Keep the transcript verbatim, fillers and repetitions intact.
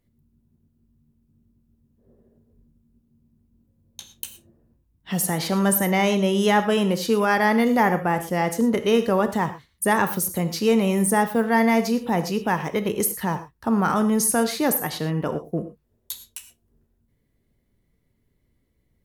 Hasashen masana yanayi ya bayyana cewa ranar Laraba, talatin da ɗaya ga wata, za a fuskanci yanayin zafin rana jifa-jifa haɗe da iska kan ma'aunin Celsius ashirin da uku.